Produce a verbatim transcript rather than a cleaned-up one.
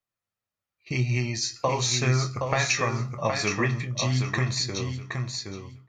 He is also a patron of the Refugee Council.